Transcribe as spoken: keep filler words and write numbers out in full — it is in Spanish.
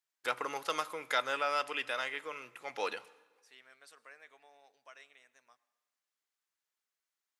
Pero me gusta más con carne de la napolitana que con, con pollo. Sí, me, me sorprende como un par de ingredientes más.